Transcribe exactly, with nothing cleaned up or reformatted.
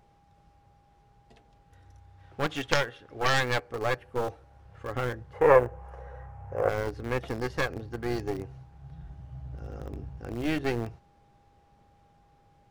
Once you start wiring up electrical for one hundred ten, uh, as I mentioned, this happens to be the, um, I'm using